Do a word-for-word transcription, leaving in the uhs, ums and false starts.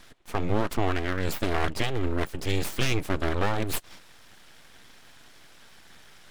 From war-torn areas, there are genuine refugees fleeing for their lives.